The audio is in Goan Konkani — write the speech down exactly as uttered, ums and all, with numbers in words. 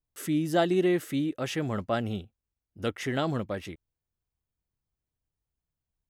फी जाली रे फी अशें म्हणपा न्ही. दक्षिणा म्हणपाची.